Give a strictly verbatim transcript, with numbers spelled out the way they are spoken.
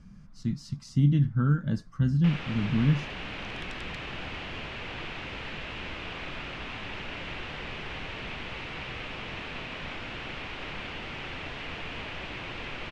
su succeeded her as president of the British